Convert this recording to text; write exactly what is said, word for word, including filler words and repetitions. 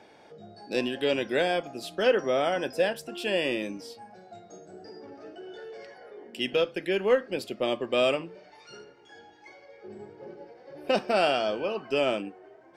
Then you're going to grab the spreader bar and attach the chains. Keep up the good work, Mister Pomperbottom. Haha, well done.